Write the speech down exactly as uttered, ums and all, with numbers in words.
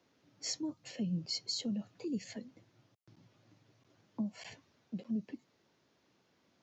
smartphones sur leur téléphone. Enfin, dans le petit